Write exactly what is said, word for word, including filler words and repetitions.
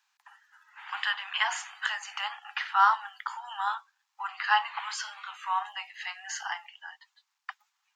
Unter dem ersten Präsidenten Kwame Nkrumah wurden keine größeren Reformen der Gefängnisse eingeleitet.